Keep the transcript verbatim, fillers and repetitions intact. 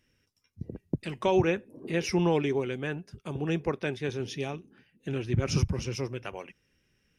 El coure és un oligoelement amb una importància essencial en els diversos processos metabòlics.